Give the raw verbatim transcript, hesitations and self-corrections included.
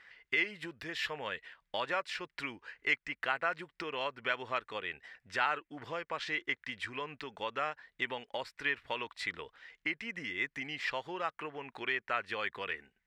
এই যুদ্ধের সময় অজাতশত্রু একটি কাঁটাযুক্ত রথ ব্যবহার করেন, যার উভয় পাশে একটি ঝুলন্ত গদা এবং অস্ত্রের ফলক ছিল। এটি দিয়ে তিনি শহর আক্রমণ করে তা জয় করেন।